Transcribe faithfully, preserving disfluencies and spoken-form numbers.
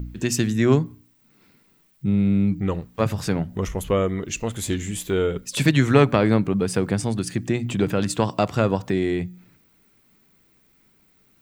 Écouter ces vidéos ? Mmh, non. Pas forcément. Moi, je pense pas. Je pense que c'est juste... Euh... Si tu fais du vlog, par exemple, bah, ça n'a aucun sens de scripter. Tu dois faire l'histoire après avoir tes...